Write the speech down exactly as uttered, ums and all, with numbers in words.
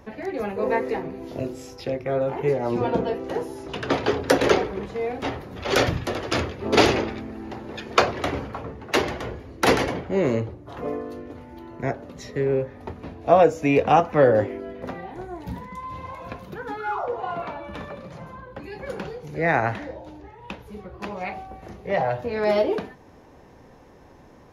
Up here, or do you want to go back down? Let's check out up right. here. Do you want to lift this? Welcome chair. Hmm. Not too. Oh, it's the upper. Yeah. Yeah. Super cool, right? Yeah. You ready?